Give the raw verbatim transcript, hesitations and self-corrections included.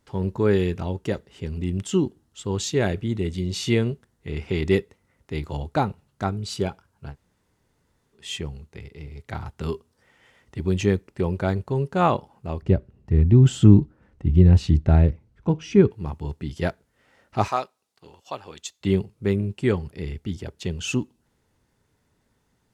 通过老杰杏林子所写的《美丽人生》的系列第五讲，感谢咱上帝的教导。伫本书中间讲到，老杰伫律师伫囡仔时代国小嘛无毕业，学校就发予一张勉强的毕业证书。